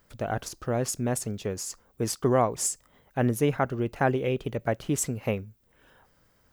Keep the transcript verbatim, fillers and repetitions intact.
the express messengers with growls, and they had retaliated by teasing him.